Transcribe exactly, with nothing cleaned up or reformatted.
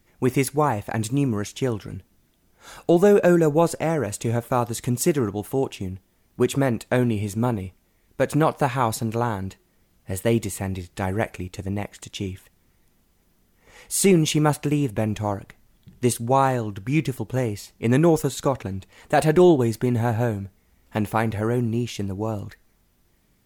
with his wife and numerous children. Although Ola was heiress to her father's considerable fortune, which meant only his money, but not the house and land, as they descended directly to the next chief. Soon she must leave Bentorg, this wild, beautiful place in the north of Scotland that had always been her home, and find her own niche in the world.